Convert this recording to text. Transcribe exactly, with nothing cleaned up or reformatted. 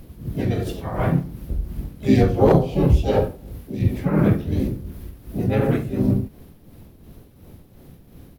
in its time, he has also set the eternity in every human